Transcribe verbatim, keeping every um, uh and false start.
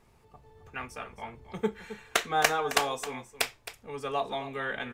I pronounced that wrong. Man, that was awesome. It was a lot longer and